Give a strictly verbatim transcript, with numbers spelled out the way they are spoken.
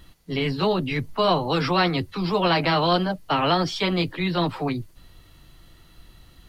Les eaux du port rejoignent toujours la Garonne par l'ancienne écluse enfouie.